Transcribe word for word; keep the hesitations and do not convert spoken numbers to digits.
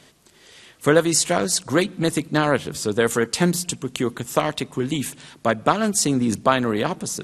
For Levi-Strauss, great mythic narratives are therefore attempts to procure cathartic relief by balancing these binary opposites